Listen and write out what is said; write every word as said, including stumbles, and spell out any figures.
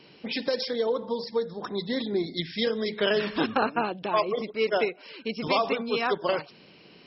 Считать, что я отбыл свой двухнедельный эфирный карантин. Да, и теперь ты не опасен.